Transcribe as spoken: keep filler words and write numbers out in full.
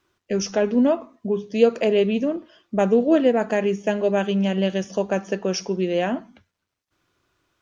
Euskaldunok, guztiok elebidun, badugu elebakar izango bagina legez jokatzeko eskubidea?